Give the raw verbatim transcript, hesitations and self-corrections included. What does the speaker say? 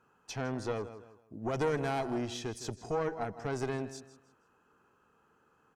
in terms of whether or not we should support our president's